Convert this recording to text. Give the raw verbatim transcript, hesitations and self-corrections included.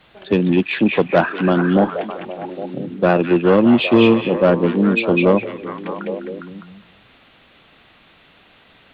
یک تا بهمن ماه برگزار میشه و بعد از این انشالله